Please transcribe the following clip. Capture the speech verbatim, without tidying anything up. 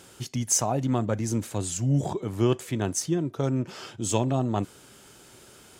die Zahl, die man bei diesem Versuch wird finanzieren können, sondern man